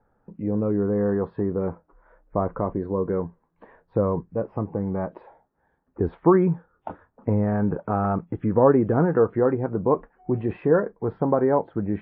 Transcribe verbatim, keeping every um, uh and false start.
you'll know you're there. You'll see the Five Coffees logo. So that's something that is free. And um, if you've already done it, or if you already have the book, would you share it with somebody else? Would you